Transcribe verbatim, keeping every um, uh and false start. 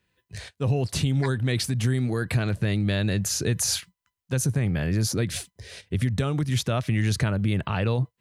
the whole teamwork makes the dream work kind of thing, man. It's, it's, that's the thing, man. It's just like, if you're done with your stuff and you're just kind of being idle,